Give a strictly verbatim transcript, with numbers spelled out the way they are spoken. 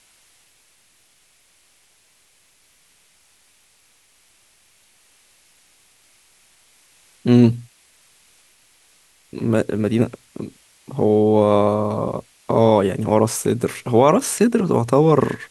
امم مدينة. هو اه يعني هو راس سدر، هو راس سدر تعتبر